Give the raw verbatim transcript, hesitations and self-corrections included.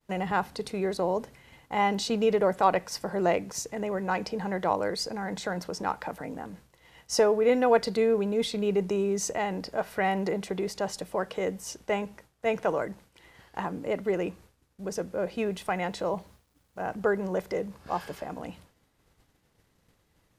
and a half to two years old, and she needed orthotics for her legs, and they were nineteen hundred dollars, and our insurance was not covering them. So we didn't know what to do. We knew she needed these, and a friend introduced us to four kids. Thank, thank the Lord. Um, it really was a, a huge financial uh, burden lifted off the family.